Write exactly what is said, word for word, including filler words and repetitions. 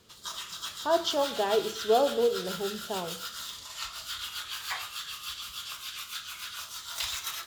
Har Cheong Gai is well known in my hometown